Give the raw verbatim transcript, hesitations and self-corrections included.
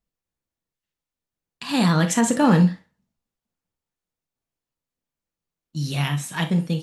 Hey Alex, how's it going? Yes, I've been thinking